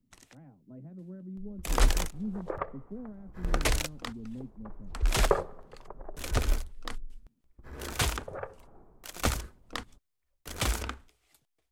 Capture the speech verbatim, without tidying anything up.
proud. Like, have it wherever you want to. Just use it before or after you're down, and you'll make more sense.